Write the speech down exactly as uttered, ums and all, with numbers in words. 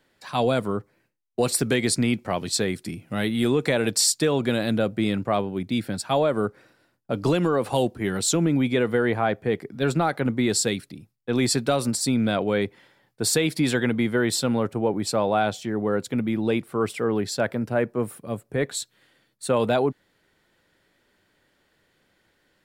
However, what's the biggest need? Probably safety, right? You look at it, it's still going to end up being probably defense. However, a glimmer of hope here, assuming we get a very high pick, there's not going to be a safety. At least it doesn't seem that way. The safeties are going to be very similar to what we saw last year, where it's going to be late first, early second type of, of picks. So that would